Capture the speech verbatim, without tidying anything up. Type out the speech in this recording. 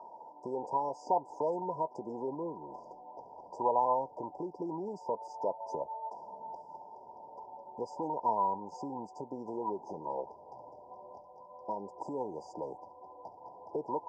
the entire subframe had to be removed to allow a completely new substructure. The swing arm seems to be the original, and curiously, it looks